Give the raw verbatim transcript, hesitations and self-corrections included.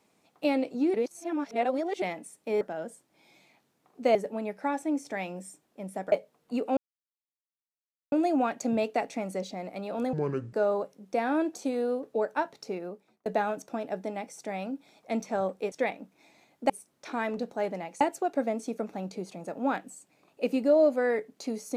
And you diligence is that when you're crossing strings in separate, you only only want to make that transition, and you only want to go down to or up to the balance point of the next string until it's string. That's time to play the next. That's what prevents you from playing two strings at once. If you go over too soon,